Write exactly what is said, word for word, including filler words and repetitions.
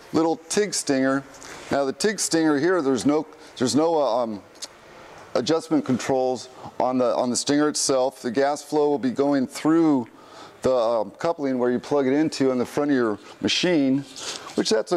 little TIG stinger. Now the TIG stinger here, there's no there's no um, adjustment controls on the on the stinger itself. The gas flow will be going through the um, coupling where you plug it into on the front of your machine, which that's a